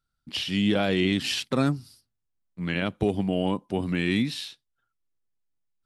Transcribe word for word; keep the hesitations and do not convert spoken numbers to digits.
dia extra, né, por, mo- por mês.